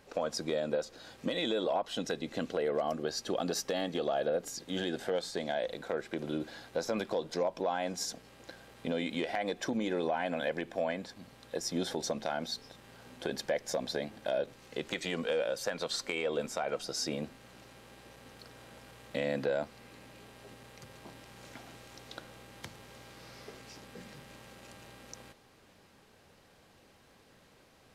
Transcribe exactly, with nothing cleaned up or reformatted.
points again. There's many little options that you can play around with to understand your LiDAR. That's usually the first thing I encourage people to do. There's something called drop lines. You know, you, you hang a two meter line on every point. It's useful sometimes to inspect something. Uh, it gives you a, a sense of scale inside of the scene. And uh,